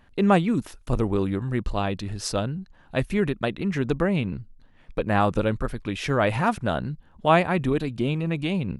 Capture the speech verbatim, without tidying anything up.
"In my youth," Father William replied to his son, "I feared it might injure the brain. But now that I'm perfectly sure I have none, why, I do it again and again,